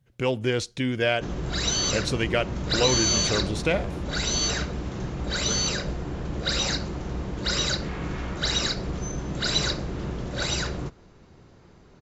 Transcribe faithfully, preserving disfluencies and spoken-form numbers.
build this, do that. And so they got bloated in terms of staff.